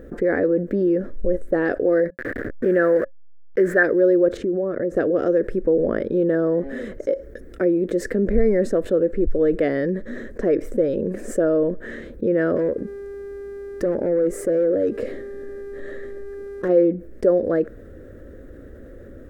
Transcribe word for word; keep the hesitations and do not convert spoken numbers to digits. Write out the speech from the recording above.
happier I would be with that, or, you know, is that really what you want, or is that what other people want, you know? Are you just comparing yourself to other people again, type thing? So, you know, don't always say, like, I don't like